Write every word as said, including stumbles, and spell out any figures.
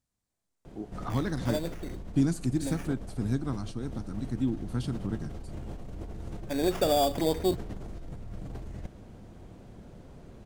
هقول لك على انا حاجه، نفسي في ناس كتير ماشي. سافرت في الهجره العشوائيه بتاعت امريكا دي وفشلت ورجعت. انا لسه انا على طول مبسوط.